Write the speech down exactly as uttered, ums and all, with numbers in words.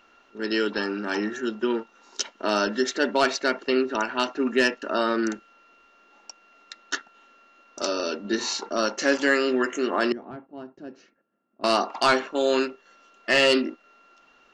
video than I usually do. Uh, just step-by-step things on how to get um, uh, this uh, tethering working on your iPod Touch, uh, iPhone, and